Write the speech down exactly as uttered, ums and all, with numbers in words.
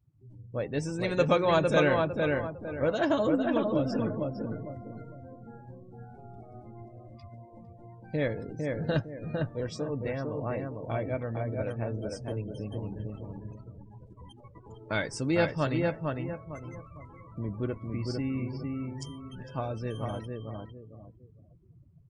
Wait, this isn't Wait, even the Pokemon Center. Pokemon Center. Center. Where the hell Where is the Pokemon Center? Pokemon Center? Here it is. Here it is. They're so They're damn so alike. I gotta remember I gotta that it has the spinning thing. Alright, so we have honey. We have honey. Let me boot up the P C. Pause it. Pause it.